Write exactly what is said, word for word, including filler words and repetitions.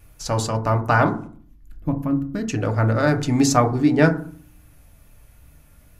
sáu sáu tám tám hoặc fanpage Chuyển động Hà Nội F M chín mươi sáu quý vị nhé.